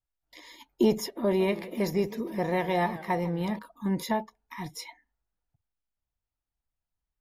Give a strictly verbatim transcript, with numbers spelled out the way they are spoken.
Hitz horiek ez ditu Errege Akademiak ontzat hartzen.